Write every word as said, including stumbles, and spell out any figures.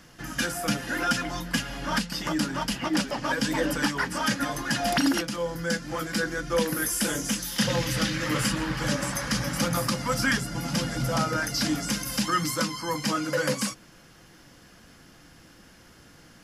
Listen, Keely, every ghetto youth. If you don't make money, then you don't make sense. Pounds and niggas, no pence. Spend a couple G's, but my money tall like cheese. Rims them chrome on the Benz.